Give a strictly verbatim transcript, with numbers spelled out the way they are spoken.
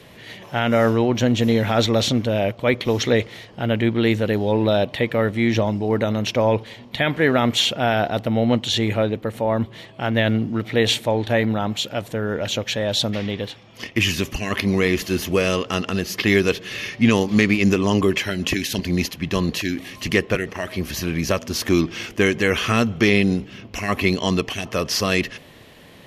And our roads engineer has listened uh, quite closely, and I do believe that he will uh, take our views on board and install temporary ramps uh, at the moment to see how they perform, and then replace full-time ramps if they're a success and they're needed. Issues of parking raised as well, and, and it's clear that, you know, maybe in the longer term too, something needs to be done to, to get better parking facilities at the school. There, there had been parking on the path outside.